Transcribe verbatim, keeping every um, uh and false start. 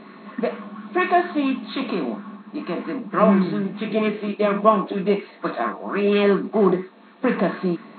The fricassee chicken. You get the brown mm. chicken, you see they're brown today, but a real good fricassee